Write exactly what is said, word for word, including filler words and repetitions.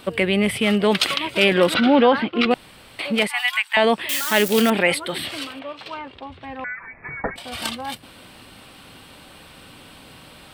lo que viene siendo eh, los muros, y bueno, ya se han detectado algunos restos.